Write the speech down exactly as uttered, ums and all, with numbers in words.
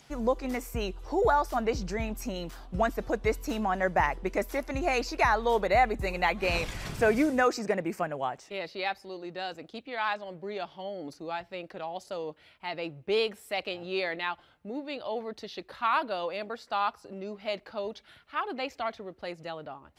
looking to see who else on this dream team wants to put this team on their back, because Tiffany Hayes, she got a little bit of everything in that game, so you know she's going to be fun to watch. Yeah, she absolutely does. And keep your eyes on Bria Holmes, who I think could also have a big second year. Now, moving over to Chicago, Amber Stock's new head coach, how did they start to replace Delle Donne?